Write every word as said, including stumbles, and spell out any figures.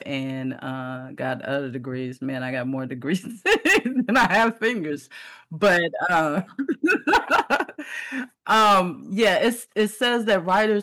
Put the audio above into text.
and uh, got other degrees. Man, I got more degrees than I have fingers. But uh, um, yeah, it's, it says that writers